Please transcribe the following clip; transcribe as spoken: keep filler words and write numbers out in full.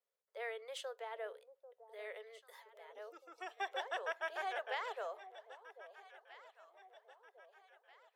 Their initial battle, their in, battle, battle. They had a battle. They had a battle.